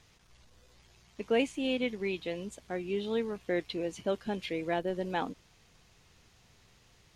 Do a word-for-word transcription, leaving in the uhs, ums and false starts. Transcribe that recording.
The glaciated regions are usually referred to as hill country rather than mountain.